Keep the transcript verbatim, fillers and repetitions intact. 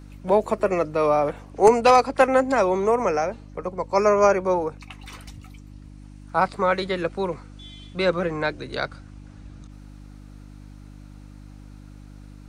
બહુ ખતરનાક દવા આવે. ઓમ દવા ખતરનાક ના આવે, ઓમ નોર્મલ આવે, પણ ટૂંકમાં કલર વાળી બહુ હોય. હાથમાં અડી જાય એટલે પૂરું, બે ભરીને નાખી દેજે આખ.